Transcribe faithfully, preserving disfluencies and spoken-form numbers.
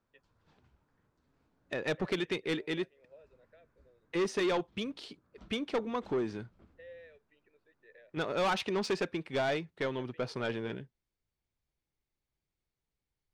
É, é porque ele tem... Ele, ele... Rosa na capa, não? Esse aí é o Pink... Pink alguma coisa. É, o Pink não sei o que é. Não, eu acho que não sei se é Pink Guy, que é o nome do personagem dele.